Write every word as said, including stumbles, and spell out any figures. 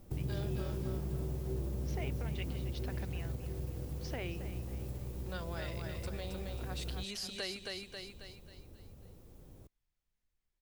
Não sei pra onde é que a gente tá caminhando. Não sei. Não, é, eu também acho que isso daí, daí, daí, daí, daí.